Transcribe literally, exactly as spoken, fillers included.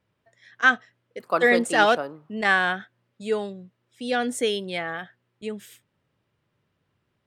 Ah, it turns out Confrontation. na yung fiance niya, yung f